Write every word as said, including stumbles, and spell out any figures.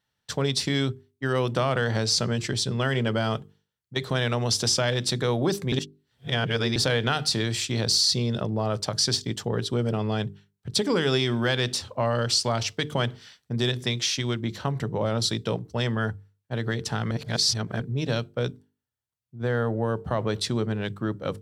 twenty-two-year-old daughter has some interest in learning about Bitcoin and almost decided to go with me. And they decided not to. She has seen a lot of toxicity towards women online, particularly Reddit r slash Bitcoin, and didn't think she would be comfortable. I honestly don't blame her. I had a great time at Meetup, but there were probably two women in a group of